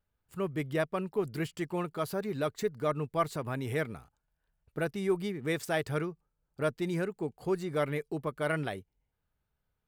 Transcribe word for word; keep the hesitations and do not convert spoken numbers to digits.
आफ्नो विज्ञापनको दृष्टिकोण कसरी लक्षित गर्नुपर्छ भनी हेर्न प्रतियोगी वेबसाइटहरू र तिनीहरूको खोजी गर्ने उपकरणलाई